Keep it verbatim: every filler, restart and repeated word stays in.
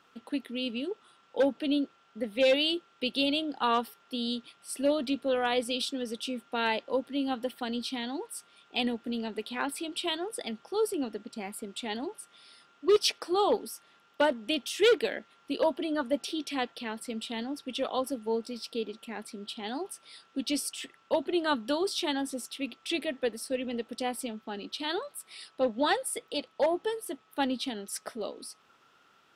a quick review, opening the very beginning of the slow depolarization was achieved by opening of the funny channels and opening of the calcium channels and closing of the potassium channels, which close, but they trigger the opening of the T-type calcium channels, which are also voltage-gated calcium channels, which is tr opening of those channels is tr triggered by the sodium and the potassium funny channels, but once it opens, the funny channels close.